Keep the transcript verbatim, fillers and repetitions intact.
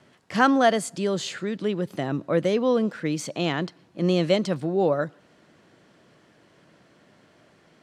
Come, let us deal shrewdly with them, or they will increase, and, in the event of war,